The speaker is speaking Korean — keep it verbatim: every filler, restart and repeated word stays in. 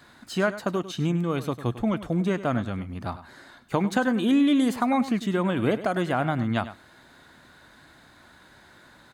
지하차도 진입로에서 교통을 통제했다는 점입니다. 경찰은 일일이 상황실 지령을 왜 따르지 않았느냐?